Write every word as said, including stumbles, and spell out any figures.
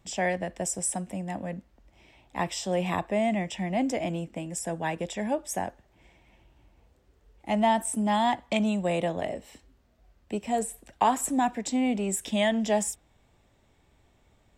sure that this was something that would actually happen or turn into anything, so why get your hopes up? And that's not any way to live, because awesome opportunities can just